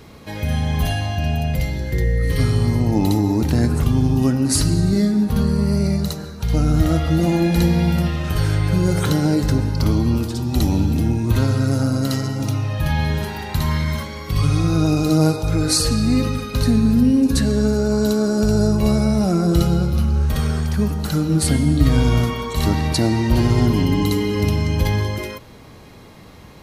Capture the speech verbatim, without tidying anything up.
เฝ้าแต่ครวญเสียงเพลงฝากลมเพื่อคลายทุกข์ตรมช่วงอุราฝากกระซิบถึงเธอว่าทุกคำสัญญาจดจำนั้น